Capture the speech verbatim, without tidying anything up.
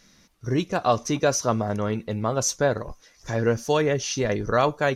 Rika altigas la manojn en malespero, kaj refoje ŝiaj raŭkaj